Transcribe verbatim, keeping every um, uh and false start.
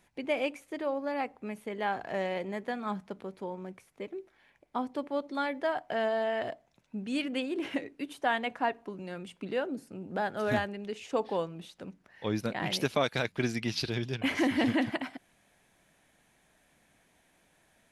Bir de ekstra olarak mesela e, neden ahtapot olmak isterim? Ahtapotlarda e, bir değil üç tane kalp bulunuyormuş, biliyor musun? Ben öğrendiğimde şok olmuştum. O yüzden üç Yani defa kalp krizi geçirebilir misin?